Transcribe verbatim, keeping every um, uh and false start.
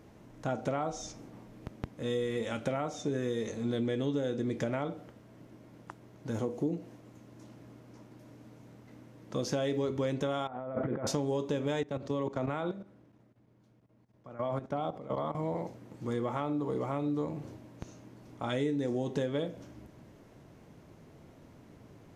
está atrás, eh, atrás eh, en el menú de, de mi canal de Roku. Entonces ahí voy, voy a entrar a la aplicación Wow T V, ahí están todos los canales. Para abajo está, para abajo, voy bajando, voy bajando. Ahí de Wow T V.